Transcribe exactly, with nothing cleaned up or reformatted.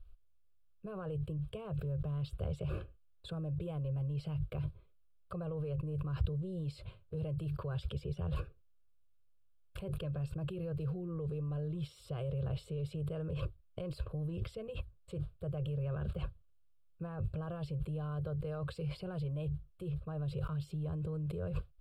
Mä valittiin kääpyöpäästäisen, Suomen pienimmän nisäkkä, kun mä luvin, että niitä mahtuu viisi yhden tikkuaskin sisällä. Hetken päästä mä kirjoitin hulluvimman lisää erilaisia esitelmiä. Ens huvikseni, sit tätä kirjaa varten. Mä plarasin tietoteoksi, selasin netti, vaivasin asiantuntijoita.